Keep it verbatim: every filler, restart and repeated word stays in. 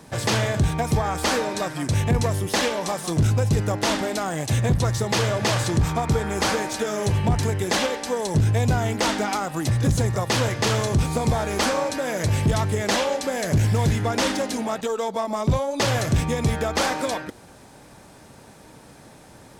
Man, that's why I still love you, and Russell still hustle. Let's get the pumping iron and flex some real muscle up in this bitch, dude. My clique is Rick Rule, and I ain't got the ivory. This ain't the flick, dude. Somebody told me, y'all can't hold me. Naughty by nature, do my dirt all by my lonely. You need to back up.